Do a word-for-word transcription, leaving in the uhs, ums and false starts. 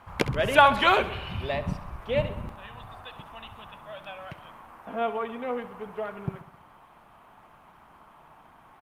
Ready? Sounds good. Let's get it. So he wants to slip me twenty quid to throw in that direction. Uh, well, you know who's been driving in the